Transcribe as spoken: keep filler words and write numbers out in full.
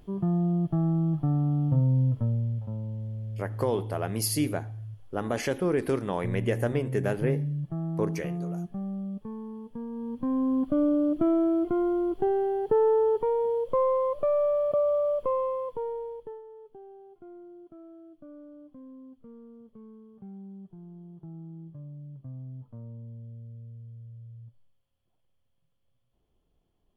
Raccolta la missiva, l'ambasciatore tornò immediatamente dal re porgendola.